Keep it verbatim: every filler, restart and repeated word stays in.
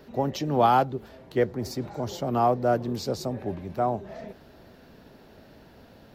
continuado, que é princípio constitucional da administração pública. Então,